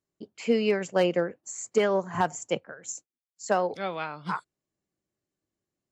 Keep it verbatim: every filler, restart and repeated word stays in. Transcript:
two years later, still have stickers. So, oh wow.